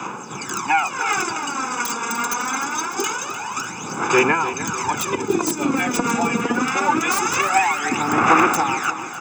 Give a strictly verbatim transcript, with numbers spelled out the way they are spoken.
Now. Okay, now. What you need to do is uh, actually flying here before. This is your hat coming from the top.